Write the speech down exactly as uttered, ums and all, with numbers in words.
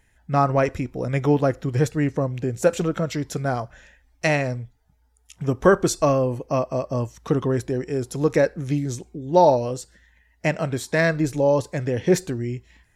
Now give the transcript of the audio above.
non-white people, and they go like through the history from the inception of the country to now. And the purpose of uh, of critical race theory is to look at these laws and understand these laws and their history